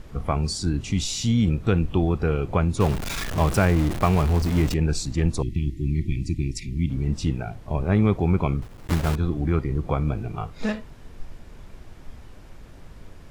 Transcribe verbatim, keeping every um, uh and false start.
的方式去吸引更多的观众哦，在傍晚或是夜间的时间走到国美馆这个场域里面进来哦。那因为国美馆平常就是五六点就关门了嘛，对。